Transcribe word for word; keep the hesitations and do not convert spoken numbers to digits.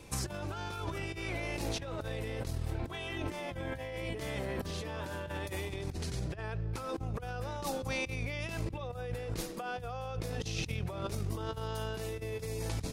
Summer we enjoyed it, wind and rain and shine. That umbrella we employed it, by August she was mine.